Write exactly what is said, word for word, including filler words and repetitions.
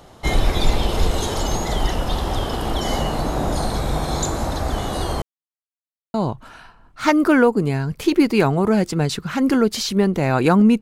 한글로 그냥 티비도 영어로 하지 마시고 한글로 치시면 돼요. 영 밑